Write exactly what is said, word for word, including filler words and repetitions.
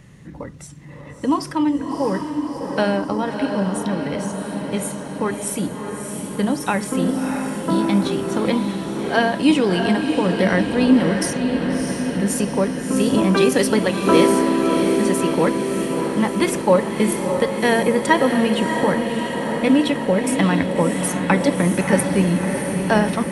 Chords. The most common chord, uh, a lot of people must know this, is chord C. The notes are C, E, and G. So in uh, usually in a chord there are three notes. The C chord, C, E, and G. So it's played like this. This is a C chord. Now this chord is the, uh, is a type of a major chord. And major chords and minor chords are different because the uh, from